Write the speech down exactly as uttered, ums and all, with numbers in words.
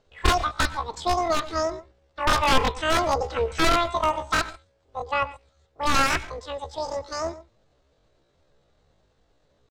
quite effective at treating their pain. However, over time, they become tolerant to those effects. The drugs wear off in terms of treating pain.